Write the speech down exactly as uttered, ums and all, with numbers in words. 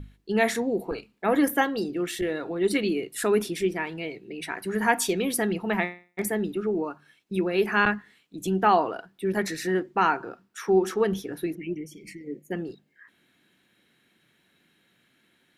应该是误会。然后这个三米就是我觉得这里稍微提示一下应该也没啥，就是它前面是三米后面还是三米，就是我以为它已经到了，就是它只是 bug 出出问题了，所以才一直显示三米。